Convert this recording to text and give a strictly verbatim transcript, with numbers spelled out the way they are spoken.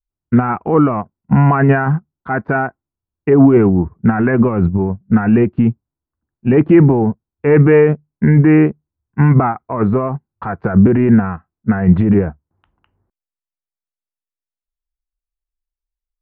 na ụlọ mmanya kacha ewu ewu na Lagos bụ na Lekki. Lekki bụ ebe ndị mba ọzọ kacha biri na Naịjirịa.